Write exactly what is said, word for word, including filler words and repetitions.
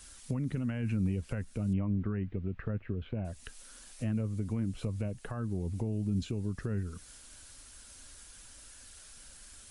One can imagine the effect on young Drake of the treacherous act, and of the glimpse of that cargo of gold and silver treasure.